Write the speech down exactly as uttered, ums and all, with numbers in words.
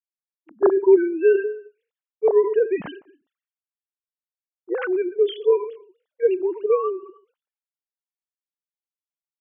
بكل رتبها، يعني الأسقف، المطران،